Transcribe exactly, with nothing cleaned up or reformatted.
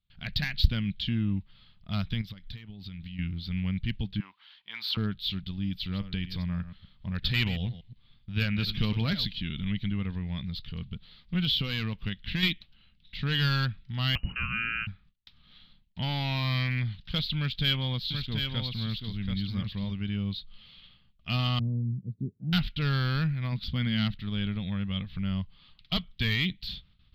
attach them to uh, things like tables and views. And when people do inserts or deletes or updates on our on our table, then this code will execute, and we can do whatever we want in this code. But let me just show you real quick. Create trigger my on customers table. Let's just go with customers because we've been using that for all the videos. Um, let's do after, and I'll explain the after later. Don't worry about it for now. Update.